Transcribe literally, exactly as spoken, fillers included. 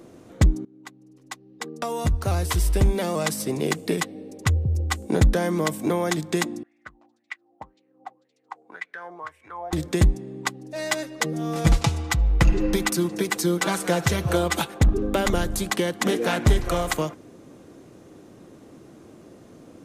Our car system now has in a day. No time off, no holiday. No time off, no holiday. Pick two, pick two, last guy check up. Buy my ticket, make I take off.